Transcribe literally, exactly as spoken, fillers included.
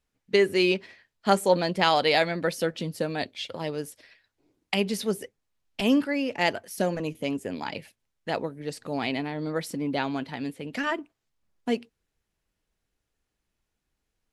busy hustle mentality. I remember searching so much. I was, I just was angry at so many things in life that were just going. And I remember sitting down one time and saying, God, like,